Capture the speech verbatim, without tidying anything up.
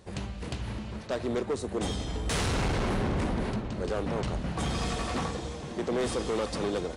ताकि मेरे को सुकून मिले। मैं जानता हूँ कि तुम्हें ये सब थोड़ा अच्छा नहीं लग रहा,